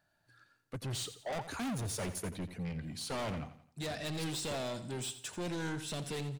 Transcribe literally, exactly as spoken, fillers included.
But there's all kinds of sites that do community, so I don't know. Yeah, and there's uh, there's Twitter something,